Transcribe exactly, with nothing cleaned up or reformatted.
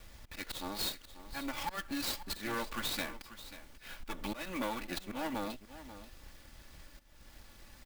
pixels, and the hardness zero percent. The blend mode is normal,